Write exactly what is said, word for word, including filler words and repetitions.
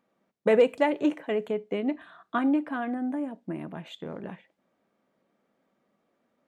Bebekler ilk hareketlerini anne karnında yapmaya başlıyorlar.